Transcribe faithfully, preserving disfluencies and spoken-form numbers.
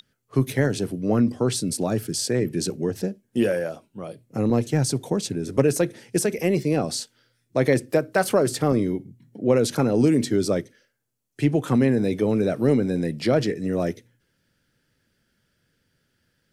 who cares if one person's life is saved? Is it worth it? Yeah, yeah, right. And I'm like, yes, of course it is. But it's like it's like anything else. Like I that that's what I was telling you. What I was kind of alluding to is like people come in and they go into that room and then they judge it, and you're like,